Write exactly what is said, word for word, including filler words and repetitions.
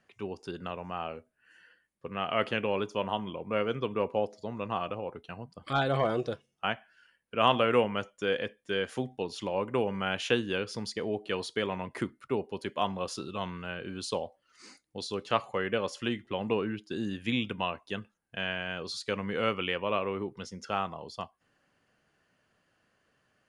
dåtid när de är på den här, jag kan ju dra lite vad den handlar om. Jag vet inte om du har pratat om den här, det har du kanske inte. Nej, det har jag inte. Nej. Det handlar ju då om ett, ett fotbollslag då med tjejer som ska åka och spela någon kupp då på typ andra sidan U S A. Och så kraschar ju deras flygplan då ute i vildmarken. Eh, och så ska de ju överleva där då ihop med sin tränare och så.